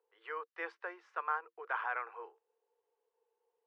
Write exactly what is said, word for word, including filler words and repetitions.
यो त्यस्तै समान उदाहरण हो।